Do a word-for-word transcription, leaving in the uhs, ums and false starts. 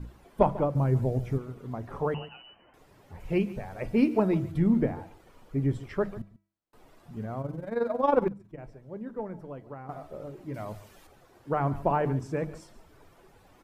fuck up my vulture or my crate. I hate that. I hate when they do that. They just trick me. You know, and a lot of it's guessing. When you're going into like round, uh, you know, round five and six,